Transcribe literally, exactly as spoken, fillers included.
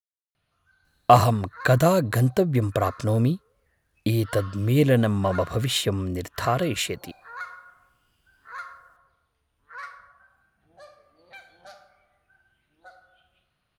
अहं कदा गन्तव्यं प्राप्नोमि? एतद् मेलनं मम भविष्यं निर्धारयिष्यति।